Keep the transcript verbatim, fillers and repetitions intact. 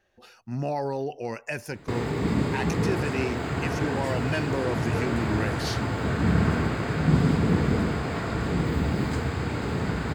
moral or ethical activity if you are a member of the human race.